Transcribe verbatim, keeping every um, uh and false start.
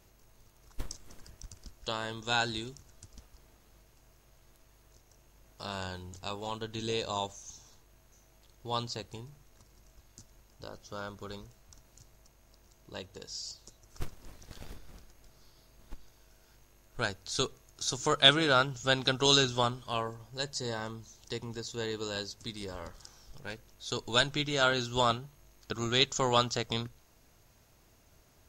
time value, and I want a delay of one second. That's why I'm putting like this. Right, so so for every run when control is one, or let's say I'm taking this variable as P T R, right? So when P T R is one, it will wait for one second,